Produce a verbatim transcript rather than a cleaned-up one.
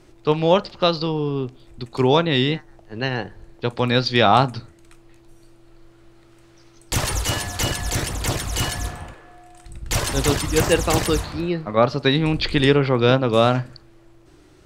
Tô morto por causa do... do Crone aí. Né? Japonês viado. Eu consegui acertar um pouquinho. Agora só tem um Tiquiliro jogando agora.